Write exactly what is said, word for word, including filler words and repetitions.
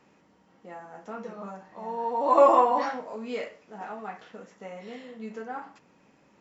ya I don't want people ya then weird like all my clothes there then you don't know